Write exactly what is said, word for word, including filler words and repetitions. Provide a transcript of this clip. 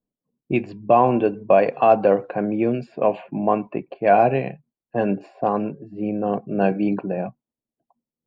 It is bounded by other communes of Montechiari and San Zeno Naviglio.